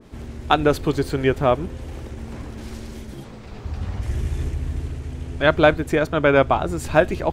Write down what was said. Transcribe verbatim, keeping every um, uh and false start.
anders positioniert haben. Er bleibt jetzt hier erstmal bei der Basis. Halte ich auch